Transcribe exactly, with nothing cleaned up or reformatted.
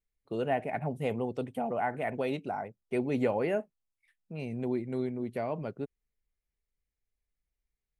cửa ra cái ảnh không thèm luôn, tôi cho đồ ăn cái ảnh quay đít lại kiểu bị dỗi á. Nghe nuôi nuôi nuôi chó mà cứ